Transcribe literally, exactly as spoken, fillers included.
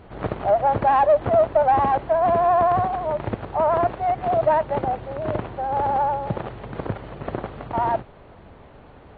Everybody keep the lights on, or did you like to